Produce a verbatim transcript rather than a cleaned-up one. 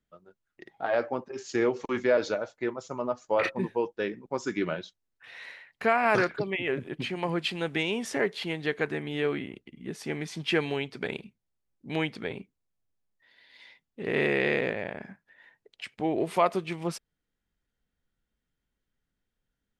Aí aconteceu, fui viajar, fiquei uma semana fora, quando voltei, não consegui mais. Cara, eu também, eu, eu tinha uma rotina bem certinha de academia eu, e, e assim, eu me sentia muito bem. Muito bem. É, tipo, o fato de você